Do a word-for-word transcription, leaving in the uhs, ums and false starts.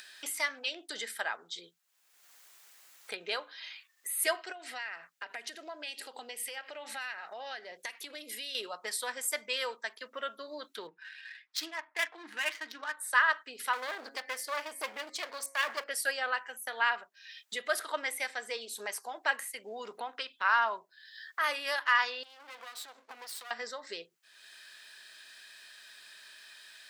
Gerenciamento de fraude. Entendeu? Se eu provar, a partir do momento que eu comecei a provar, olha, tá aqui o envio, a pessoa recebeu, tá aqui o produto. Tinha até conversa de WhatsApp falando que a pessoa recebeu, tinha gostado e a pessoa ia lá e cancelava. Depois que eu comecei a fazer isso, mas com o PagSeguro, com o PayPal, aí, aí o negócio começou a resolver.